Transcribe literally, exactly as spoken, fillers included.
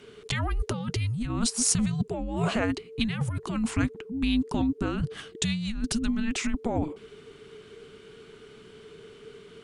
During thirteen years, the civil power had, in every conflict, been compelled to yield to the military power.